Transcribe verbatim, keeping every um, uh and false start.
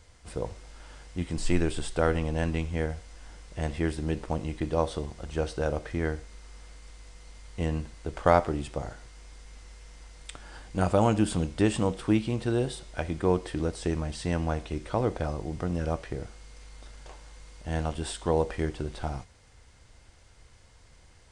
fill. You can see there's a starting and ending here, and here's the midpoint. You could also adjust that up here in the properties bar. Now if I want to do some additional tweaking to this, I could go to, let's say, my C M Y K color palette. We'll bring that up here, and I'll just scroll up here to the top.